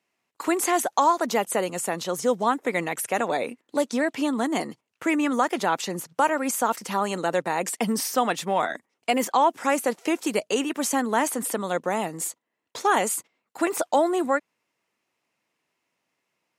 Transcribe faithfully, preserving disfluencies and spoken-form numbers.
Quince has all the jet-setting essentials you'll want for your next getaway, like European linen, premium luggage options, buttery soft Italian leather bags, and so much more. And is all priced at fifty to eighty percent less than similar brands. Plus, Quince only works...